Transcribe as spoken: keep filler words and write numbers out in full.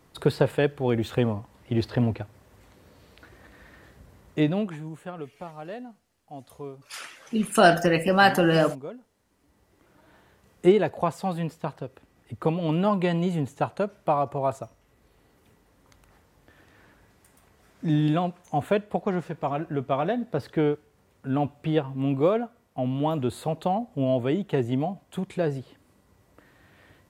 ce que ça fait pour illustrer, illustrer mon cas. Et donc, je vais vous faire le parallèle entre il forte chiamato le et la croissance d'une start-up. Et comment on organise une start-up par rapport à ça. En fait, pourquoi je fais le parallèle? Parce que l'Empire mongol, en moins de cent ans, ont envahi quasiment toute l'Asie.